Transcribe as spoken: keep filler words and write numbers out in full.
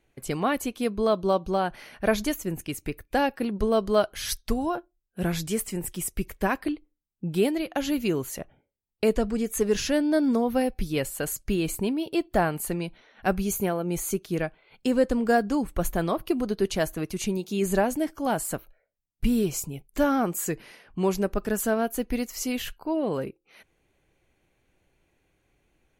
тематики, бла-бла-бла, рождественский спектакль, бла-бла. Что? Рождественский спектакль? Генри оживился. «Это будет совершенно новая пьеса с песнями и танцами», — объясняла мисс Секира. «И в этом году в постановке будут участвовать ученики из разных классов». «Песни, танцы! Можно покрасоваться перед всей школой!»